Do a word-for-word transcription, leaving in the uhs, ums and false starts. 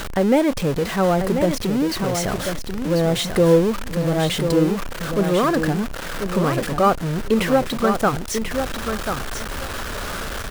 I meditated how I could best amuse myself, where I should go, and what I should do, when Veronica, whom I had forgotten, interrupted my thoughts.